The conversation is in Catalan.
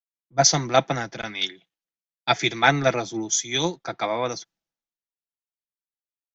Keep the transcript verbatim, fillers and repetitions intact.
Va semblar penetrar en ell, afirmant la resolució que acabava d'assumir.